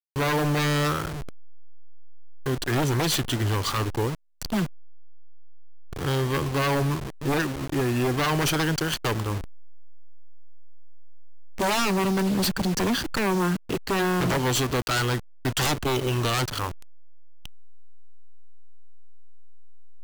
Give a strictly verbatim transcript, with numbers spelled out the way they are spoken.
waarom uh, heel veel mensen natuurlijk in zo'n gouden kooi. Ja. Uh, waarom, ja, ja, waarom was je erin terechtgekomen dan? Ja, waarom ben ik, was ik erin terechtgekomen? Ik, uh... En wat was het uiteindelijk de druppel om eruit te gaan?